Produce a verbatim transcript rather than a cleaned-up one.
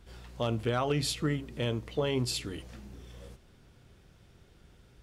on Valley Street and Plain Street.